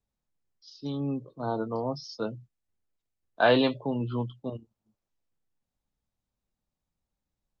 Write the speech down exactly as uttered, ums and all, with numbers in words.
Sim, cara, nossa. Aí ele com, junto com.